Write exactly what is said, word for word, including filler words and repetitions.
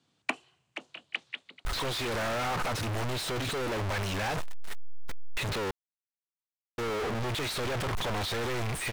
considerada patrimonio histórico de la humanidad. Entonces, mucha historia por conocer en,